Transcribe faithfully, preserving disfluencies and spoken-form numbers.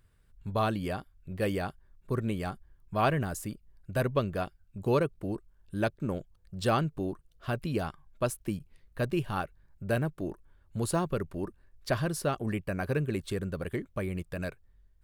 பாலியா, கயா, புர்னியா, வாரணாசி, தர்பங்கா, கோரக்பூர், லக்னோ, ஜான்பூர், ஹதியா, பஸ்தி, கதிஹார், தனபூர், முசாபர்பூர், சஹர்சா உள்ளிட்ட நகரங்களைச் சேர்ந்தவர்கள் பயணித்தனர்.